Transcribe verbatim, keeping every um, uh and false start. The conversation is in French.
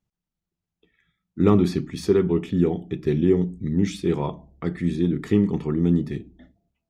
L'un de ses plus célèbres clients était Léon Mugesera, accusé de crimes contre l'humanité.